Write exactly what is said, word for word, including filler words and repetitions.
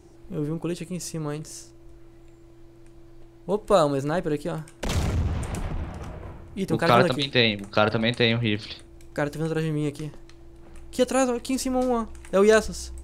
Eu vi um colete aqui em cima antes. Opa, um sniper aqui, ó. Ih, tem um o cara, cara também aqui. tem, o cara também tem um rifle. O cara tá vindo atrás de mim aqui. Aqui atrás, ó, aqui em cima um, ó. É o Yessus.